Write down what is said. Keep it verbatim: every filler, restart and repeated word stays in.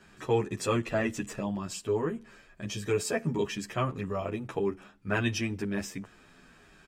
called It's Okay to Tell My Story. And she's got a second book she's currently writing called Managing Domestic.